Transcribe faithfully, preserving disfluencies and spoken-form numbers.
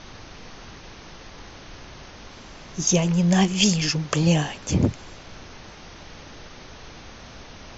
я ненавижу блять